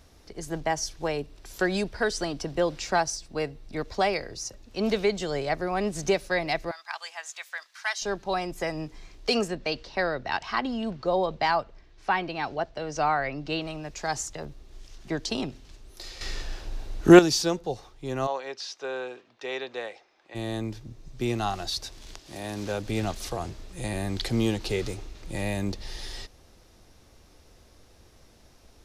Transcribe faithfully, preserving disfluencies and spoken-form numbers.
is the best way for you personally to build trust with your players individually? Everyone's different. Everyone probably has different pressure points and things that they care about. How do you go about finding out what those are and gaining the trust of your team? Really simple. You know, it's the day-to-day and being honest and uh, being upfront and communicating and